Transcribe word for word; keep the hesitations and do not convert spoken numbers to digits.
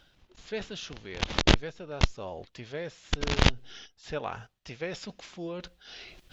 se tivesse a chover, tivesse a dar sol, tivesse, sei lá, tivesse o que for,